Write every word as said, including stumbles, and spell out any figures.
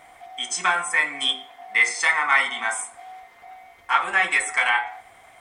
いちばん線に列車が参ります。危ないですから